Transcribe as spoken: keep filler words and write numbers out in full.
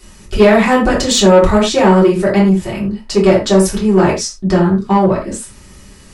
Pierre had but to show a partiality for anything to get just what he liked done always.